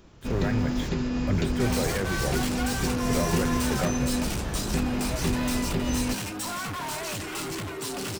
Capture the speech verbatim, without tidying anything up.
a language understood by everybody, but already forgotten.